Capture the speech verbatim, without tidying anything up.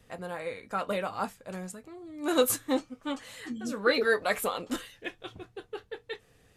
And then I got laid off, and I was like, mm, let's, let's regroup next month.